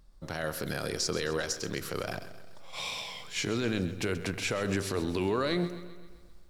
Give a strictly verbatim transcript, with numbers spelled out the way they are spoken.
paraphernalia, so they arrested me for that. Sure they didn't d- d- charge you for luring?